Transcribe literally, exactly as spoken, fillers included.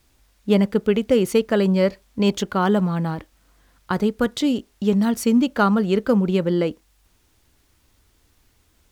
எனக்குப் பிடித்த இசைக்கலைஞர் நேற்று காலமானார், அதைப் பற்றி என்னால் சிந்திக்காமல் இருக்க முடியவில்லை.